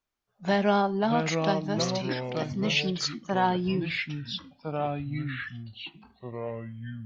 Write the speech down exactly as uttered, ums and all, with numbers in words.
There are large there are diversity large of definitions that are used. That are used. That are used.